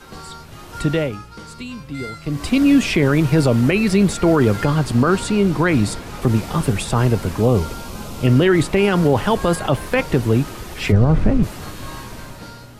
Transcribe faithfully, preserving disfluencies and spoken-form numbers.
Today, Steve Deal continues sharing his amazing story of God's mercy and grace from the other side of the globe. And Larry Stamm will help us effectively share our faith.